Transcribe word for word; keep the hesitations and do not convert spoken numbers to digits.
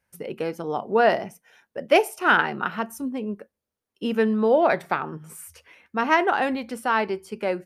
that it goes a lot worse. But this time I had something even more advanced. My hair not only decided to go